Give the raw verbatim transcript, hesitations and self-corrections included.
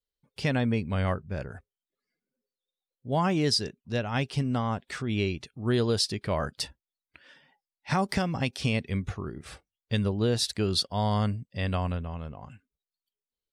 can I make my art better? Why is it that I cannot create realistic art? How come I can't improve? And the list goes on and on and on and on.